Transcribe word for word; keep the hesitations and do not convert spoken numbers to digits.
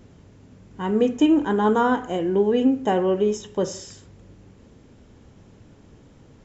I'm meeting Alannah at Lewin Terrace first